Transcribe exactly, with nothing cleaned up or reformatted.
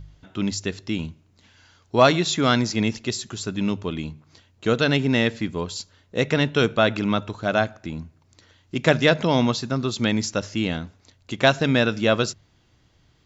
του νηστευτή. Ο Άγιος Ιωάννης γεννήθηκε στην Κωνσταντινούπολη και όταν έγινε έφηβος έκανε το επάγγελμα του χαράκτη. Η καρδιά του όμως ήταν δοσμένη στα θεία και κάθε μέρα διάβαζε